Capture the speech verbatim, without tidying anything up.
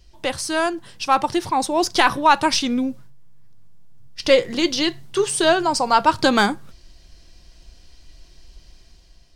personne, je vais apporter Françoise, Caro attend chez nous. J'étais legit tout seul dans son appartement.